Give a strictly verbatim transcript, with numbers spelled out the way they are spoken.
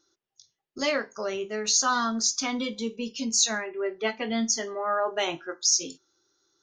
Lyrically, their songs tended to be concerned with decadence and moral bankruptcy.